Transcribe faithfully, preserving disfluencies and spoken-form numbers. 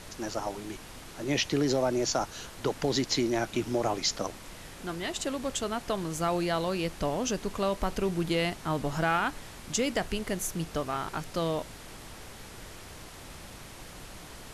záujmy. A nie štilizovanie sa do pozícií nejakých moralistov. No mňa ešte, Ľubo, čo na tom zaujalo, je to, že tu Kleopatru bude, alebo hrá, Jada Pinkett Smithová. A to